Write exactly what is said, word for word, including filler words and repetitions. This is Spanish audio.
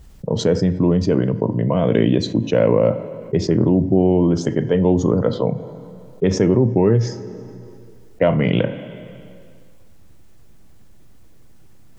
O sea, esa influencia vino por mi madre. Ella escuchaba ese grupo desde que tengo uso de razón. Ese grupo es Camila.